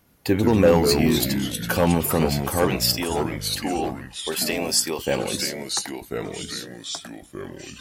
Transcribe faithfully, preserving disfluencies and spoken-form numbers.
Typical metals used come from a carbon steel tool or stainless steel families.